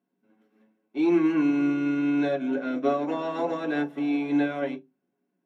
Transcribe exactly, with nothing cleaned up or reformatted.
إن الأبرار لفي نعيم